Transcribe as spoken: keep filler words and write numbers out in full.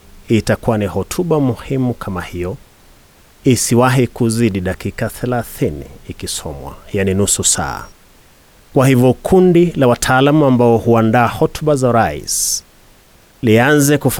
itakuwa ni hotuba muhimu kama hiyo isiwahi kuzidi dakika thelathini ikisomwa, yani nusu saa. Kwa hivyo kundi la wataalamu ambao huandaa hotuba za rais lianze kufanya